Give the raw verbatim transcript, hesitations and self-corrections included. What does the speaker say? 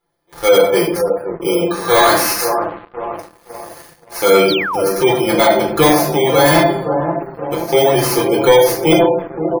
Perfect. Christ. So, I was talking about the gospel there, the fullness of the gospel.